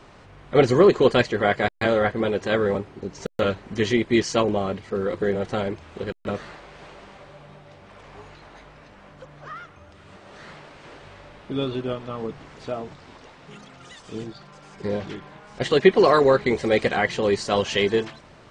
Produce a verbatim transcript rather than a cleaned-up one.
I mean, it's a really cool texture pack. I highly recommend it to everyone. It's uh, Vegipy's Cell mod for Ocarina of Time. Look it up. For those who don't know what Cell is. Yeah. Actually, people are working to make it actually cell-shaded.